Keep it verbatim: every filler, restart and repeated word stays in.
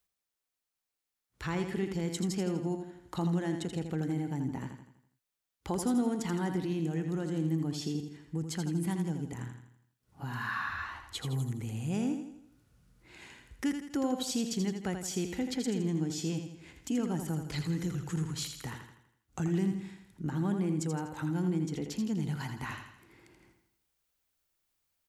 바이크를 대충 세우고 건물 안쪽 갯벌로 내려간다. 벗어놓은 장화들이 널브러져 있는 것이 무척 인상적이다. 와, 좋은데? 끝도 없이 진흙밭이 펼쳐져 있는 것이 뛰어가서 대굴대굴 구르고 싶다. 얼른 망원 렌즈와 관광 렌즈를 챙겨 내려간다.